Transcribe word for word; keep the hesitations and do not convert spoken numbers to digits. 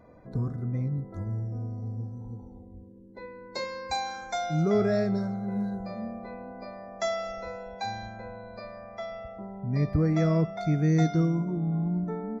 tormento. Lorena, nei tuoi occhi vedo